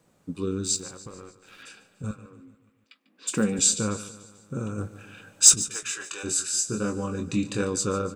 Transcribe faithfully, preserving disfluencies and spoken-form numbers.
blues, Zappa, um, strange stuff, uh, some picture discs that I wanted details of,